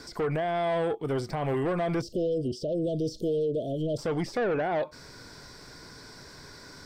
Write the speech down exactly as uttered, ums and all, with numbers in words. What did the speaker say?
Discord now. There was a time when we weren't on Discord. We started on Discord. Um, you know, so we started out